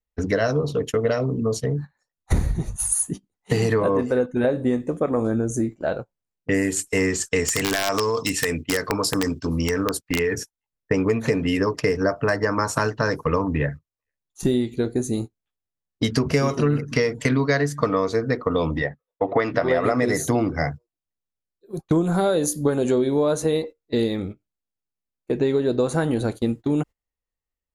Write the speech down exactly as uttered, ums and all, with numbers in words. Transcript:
grados, ocho grados, no sé. Sí, la Pero temperatura del viento por lo menos sí, claro. es, es, es helado y sentía como se me entumían los pies. Tengo entendido que es la playa más alta de Colombia. Sí, creo que sí. ¿Y tú qué otro, Y qué, qué lugares conoces de Colombia? O cuéntame, bueno, háblame de pues Tunja. Tunja es, bueno, yo vivo hace, em, ¿qué te digo yo? Dos años aquí en Tunja.